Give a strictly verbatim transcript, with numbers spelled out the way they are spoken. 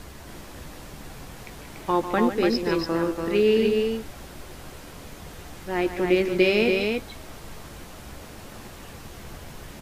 Open page number three. Write today's date.